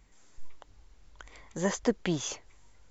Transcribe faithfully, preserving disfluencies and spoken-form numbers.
заступись